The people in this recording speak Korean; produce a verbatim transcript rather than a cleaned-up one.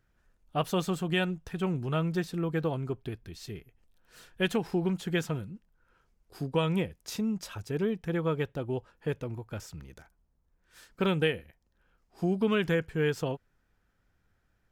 앞서서 소개한 태종 문항제실록에도 언급됐듯이 애초 후금 측에서는 국왕의 친자제를 데려가겠다고 했던 것 같습니다. 그런데 후금을 대표해서